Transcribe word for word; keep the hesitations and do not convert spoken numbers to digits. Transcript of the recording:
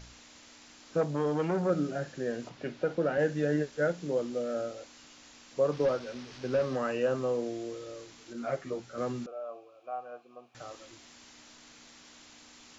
طب وبالنسبة للأكل يعني كنت بتاكل عادي أي أكل ولا برضو بلان معينة و- للأكل والكلام ده، ولا أنا لازم أمشي على